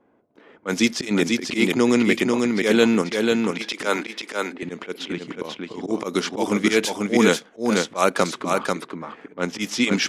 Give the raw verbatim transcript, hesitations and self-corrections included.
Man sieht sie in den Begegnungen mit den Offiziellen und Politikern, in denen plötzlich über Europa gesprochen wird, ohne, ohne Wahlkampf gemacht. Man sieht sie im